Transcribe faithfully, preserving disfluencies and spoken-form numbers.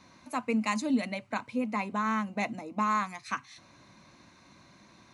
จะเป็นการช่วยเหลือในประเภทใดบ้างแบบไหนบ้างอะค่ะ